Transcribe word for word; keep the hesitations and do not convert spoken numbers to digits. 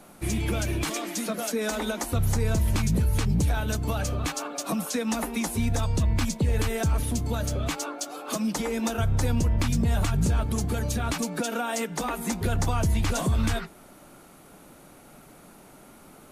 सबसे अलग सबसे असली डिफरेंट कैलिबर, हमसे मस्ती सीधा पप्पी तेरे आंसू पर। हम गेम रखते मुट्ठी में, हाँ जादूगर जादूगर आए बाजीगर बाजीगर। हमें